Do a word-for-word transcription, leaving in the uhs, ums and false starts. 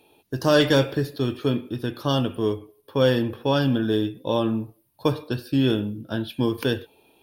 The tiger pistol shrimp is a carnivore, preying primarily on crustaceans and small fish.